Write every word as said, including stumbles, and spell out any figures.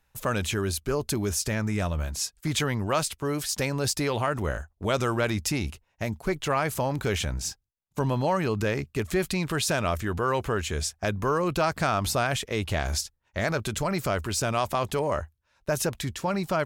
Furniture is built to withstand the elements, featuring rust-proof stainless steel hardware, weather-ready teak, and quick-dry foam cushions. For Memorial Day, get fifteen percent off your Burrow purchase at burrow.com slash ACAST and up to twenty-five percent off outdoor. That's up to twenty-five